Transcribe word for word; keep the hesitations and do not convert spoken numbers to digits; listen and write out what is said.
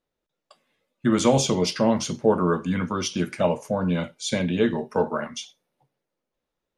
He was also a strong supporter of University of California, San Diego programs.